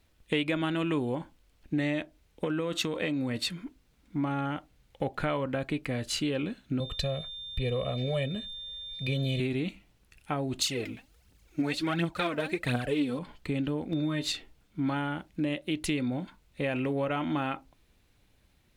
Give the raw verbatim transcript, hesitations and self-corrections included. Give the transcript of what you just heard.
E higa manoluwo, ne olocho e ng'wech ma okawo dakika achiel nukta piero ang'wen gi nyiriri auchiel. Ng'wech mane okawo dakika ariyo kendo ng'wech ma ne itimo e alwora ma